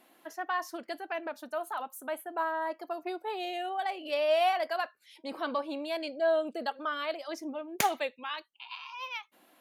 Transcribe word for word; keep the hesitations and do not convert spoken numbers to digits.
ใช่ป่ะชุดก็จะเป็นแบบชุดเจ้าสาวแบบสบายๆกระโปรงพริ้วๆอะไรอย่างเงี้ยแล้วก็แบบมีความโบฮีเมียนนิดนึงติดดอกไม้อะไรโอ้ยฉันว่ามันเพอร์เฟกต์มาก